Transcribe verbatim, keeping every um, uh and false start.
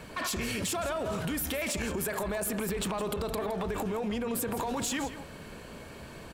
Chorão, do skate. O Zé Comé simplesmente parou toda a troca pra poder comer um Minion, não sei por qual motivo.